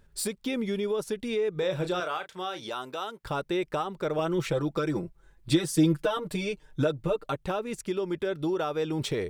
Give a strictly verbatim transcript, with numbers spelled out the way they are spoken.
સિક્કિમ યુનિવર્સિટીએ બે હજાર આઠમાં યાંગાંગ ખાતે કામ કરવાનું શરૂ કર્યું, જે સિંગતામથી લગભગ અઠ્ઠાવીસ કિલોમીટર દૂર આવેલું છે.